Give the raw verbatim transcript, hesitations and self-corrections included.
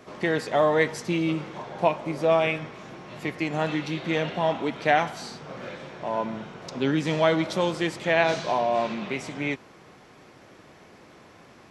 Pierce R X T puck design, fifteen hundred G P M pump with C A Fs. Um, the reason why we chose this cab, um, basically